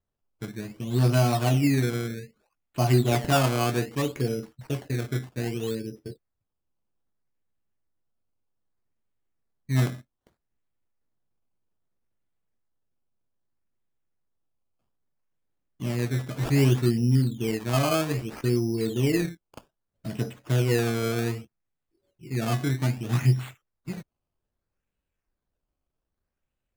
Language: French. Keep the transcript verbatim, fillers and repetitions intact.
Vous avez un rallye euh, Paris-Dakar à l'époque, euh, ça c'est à peu près le, le truc. Ouais. Ouais, j'ai j'ai une île déjà, je sais où elle est. La capitale euh, est un peu complexe.